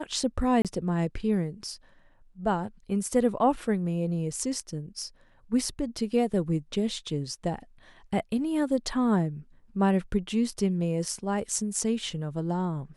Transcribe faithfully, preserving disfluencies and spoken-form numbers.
much surprised at my appearance, but, instead of offering me any assistance, whispered together with gestures that, at any other time, might have produced in me a slight sensation of alarm.